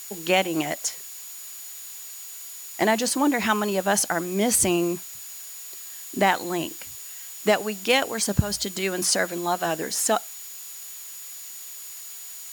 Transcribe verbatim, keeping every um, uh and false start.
getting it. And I just wonder how many of us are missing that link, that we get we're supposed to do and serve and love others. So